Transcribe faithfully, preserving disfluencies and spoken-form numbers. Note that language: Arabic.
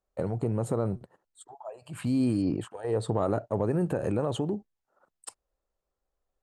يعني ممكن مثلا صوبع يجي فيه شويه، صوبع لا. وبعدين انت اللي انا اقصده،